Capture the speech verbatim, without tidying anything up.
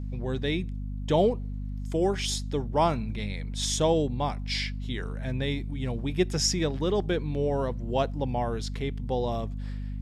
where they don't force the run game so much here, and they, you know, we get to see a little bit more of what Lamar is capable of